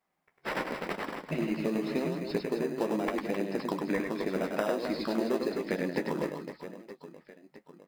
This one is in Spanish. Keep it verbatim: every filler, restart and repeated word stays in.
En disolución se pueden formar diferentes complejos hidratados isómeros de diferente color.